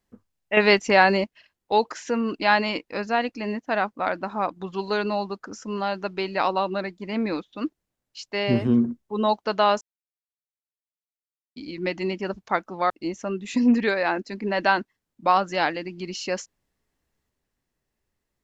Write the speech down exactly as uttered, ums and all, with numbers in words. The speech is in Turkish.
Evet, yani o kısım, yani özellikle ne taraflar, daha buzulların olduğu kısımlarda belli alanlara giremiyorsun. Hı İşte hı. bu noktada medeniyet ya da farklı var insanı düşündürüyor yani. Çünkü neden bazı yerlere giriş yasak?